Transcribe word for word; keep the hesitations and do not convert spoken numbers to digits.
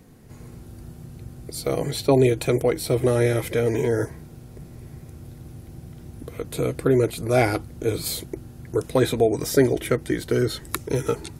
So I still need a ten point seven I F down here. But uh, pretty much that is replaceable with a single chip these days in a